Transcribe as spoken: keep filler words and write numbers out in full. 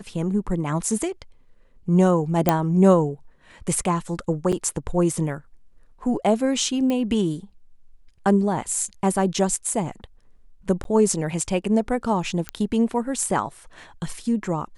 of him who pronounces it? No, madame, no. The scaffold awaits the poisoner, whoever she may be, unless, as I just said, the poisoner has taken the precaution of keeping for herself a few drops